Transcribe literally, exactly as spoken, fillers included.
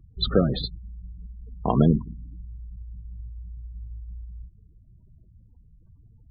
Jesus Christ. Amen.